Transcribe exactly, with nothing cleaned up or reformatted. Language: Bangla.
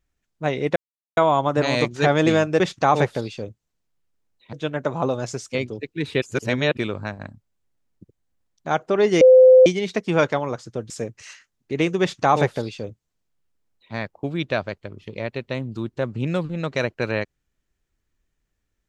ভাই এটাও আমাদের হ্যাঁ, মতো ফ্যামিলি এক্স্যাক্টলি। ম্যানদের বেশ টাফ একটা বিষয়, এর জন্য একটা ভালো মেসেজ কিন্তু। এক্স্যাক্টলি সে সেম ছিল, হ্যাঁ। আর তোর এই যে এই জিনিসটা কিভাবে কেমন লাগছে তোর কাছে? এটা কিন্তু বেশ টাফ ওফ, একটা বিষয়। হ্যাঁ, খুবই টাফ একটা বিষয়, এট এ টাইম দুইটা ভিন্ন ভিন্ন ক্যারেক্টারের